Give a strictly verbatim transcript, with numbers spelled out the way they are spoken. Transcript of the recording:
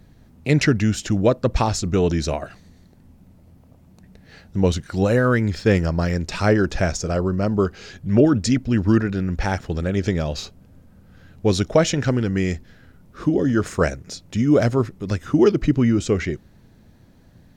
introduced to what the possibilities are. The most glaring thing on my entire test that I remember more deeply rooted and impactful than anything else was a question coming to me, who are your friends? Do you ever, like, who are the people you associate?